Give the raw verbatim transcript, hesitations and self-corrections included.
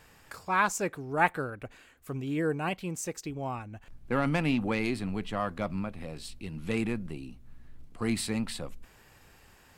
classic record from the year nineteen sixty-one. There are many ways in which our government has invaded the precincts of